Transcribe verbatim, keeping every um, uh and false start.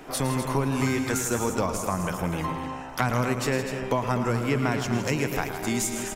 تون کلی قصه و داستان بخونیم. قراره که با همراهی مجموعه فکتیس